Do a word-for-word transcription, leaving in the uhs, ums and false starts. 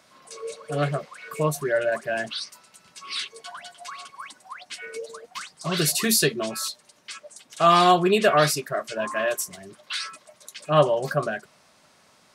I like how close we are to that guy. Oh, there's two signals. Uh, we need the R C car for that guy. That's lame. Oh well, we'll come back.